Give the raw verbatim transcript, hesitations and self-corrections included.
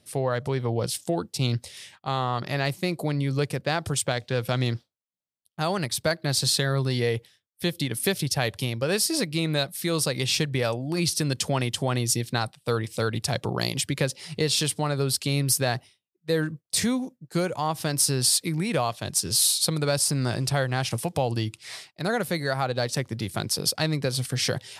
for, I believe it was fourteen. Um, and I think when you look at that perspective, I mean, I wouldn't expect necessarily a fifty to fifty type game, but this is a game that feels like it should be at least in the twenty twenties, if not the thirty thirty type of range, because it's just one of those games that they're two good offenses, elite offenses, some of the best in the entire National Football League, and they're going to figure out how to dissect the defenses. I think that's for sure.